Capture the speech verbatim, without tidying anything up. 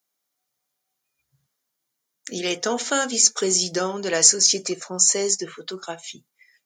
Il est enfin vice-président de la Société française de photographie.